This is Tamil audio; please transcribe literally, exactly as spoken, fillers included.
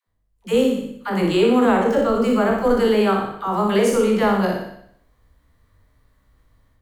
டேய், அந்த கேமோட அடுத்த பகுதி வரப்போறது இல்லையாம். அவங்களே சொல்லிட்டாங்க.